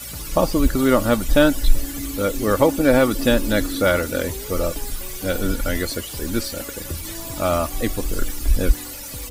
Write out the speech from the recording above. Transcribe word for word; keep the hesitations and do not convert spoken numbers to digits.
possibly because we don't have a tent, but we're hoping to have a tent next Saturday put up. Uh, I guess I should say this Saturday, uh, April third. If